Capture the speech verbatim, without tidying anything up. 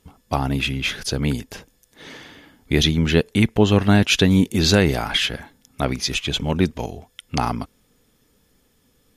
Pán Ježíš chce mít. Věřím, že i pozorné čtení Izajáše, navíc ještě s modlitbou, nám